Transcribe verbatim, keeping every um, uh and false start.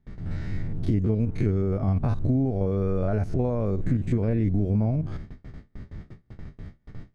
qui est donc euh, un parcours euh, à la fois culturel et gourmand.